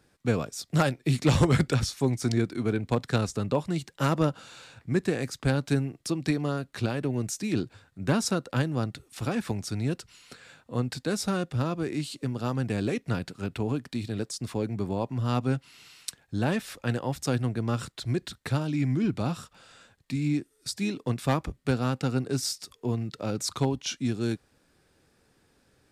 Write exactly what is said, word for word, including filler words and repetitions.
Wer weiß. Nein, ich glaube, das funktioniert über den Podcast dann doch nicht, aber mit der Expertin zum Thema Kleidung und Stil, das hat einwandfrei funktioniert. Und deshalb habe ich im Rahmen der Late-Night-Rhetorik, die ich in den letzten Folgen beworben habe, live eine Aufzeichnung gemacht mit Kali Mühlbach, die Stil- und Farbberaterin ist und als Coach ihre